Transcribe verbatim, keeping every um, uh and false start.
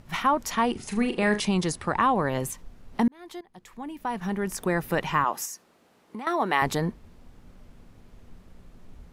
of how tight three air changes per hour is, imagine a twenty-five hundred square foot house. Now imagine